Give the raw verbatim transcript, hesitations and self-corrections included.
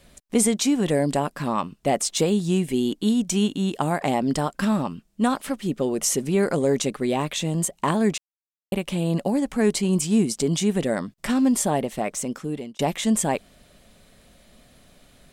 Visit Juvederm dot com. That's J U V E D E R M dot com. Not for people with severe allergic reactions, allergies, lidocaine, or the proteins used in Juvederm. Common side effects include injection site.